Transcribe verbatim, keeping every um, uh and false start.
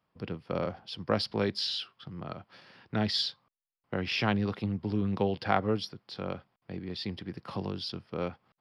a bit of uh, some breastplates, some uh, nice, very shiny looking blue and gold tabards that uh, maybe seem to be the colors of uh,